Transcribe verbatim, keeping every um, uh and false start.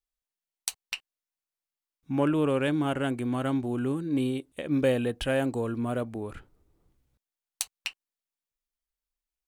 moluorore mar rangi marambulu ni mbele triangle marabuor